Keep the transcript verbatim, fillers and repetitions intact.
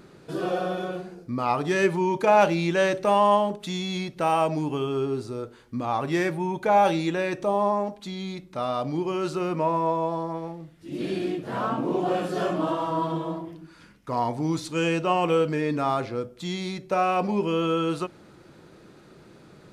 Mariez-vous car il est temps, petite amoureuse. Mariez-vous car il est temps, petite amoureusement. Petite amoureusement. Quand vous serez dans le ménage, petite amoureuse.